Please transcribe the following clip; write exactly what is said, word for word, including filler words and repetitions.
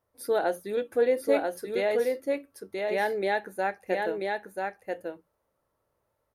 zur Asylpolitik, zur Asylpolitik, zu der ich gern mehr gesagt hätte. Gern mehr gesagt hätte.